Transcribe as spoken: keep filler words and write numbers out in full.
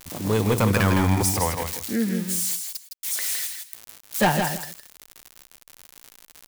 Мы, мы там прям устроили. Mm-hmm. Так.